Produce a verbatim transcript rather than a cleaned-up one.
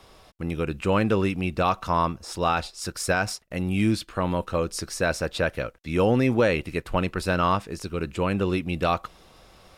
when you go to joindeleteme.com slash success and use promo code success at checkout. The only way to get twenty percent off is to go to joindeleteme.com